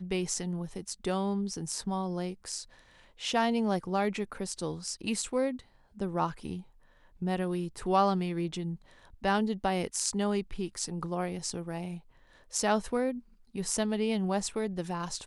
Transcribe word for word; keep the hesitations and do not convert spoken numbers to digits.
basin with its domes and small lakes, shining like larger crystals. Eastward, the rocky, meadowy Tuolumne region, bounded by its snowy peaks in glorious array. Southward, Yosemite, and westward the vast